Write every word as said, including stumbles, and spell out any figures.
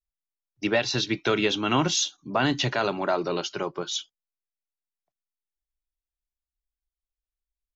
Diverses victòries menors van aixecar la moral de les tropes.